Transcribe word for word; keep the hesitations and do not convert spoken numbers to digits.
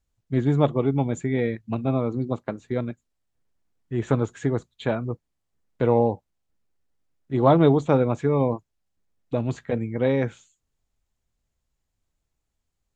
Mis mismo algoritmo me sigue mandando las mismas canciones y son las que sigo escuchando. Pero igual me gusta demasiado la música en inglés.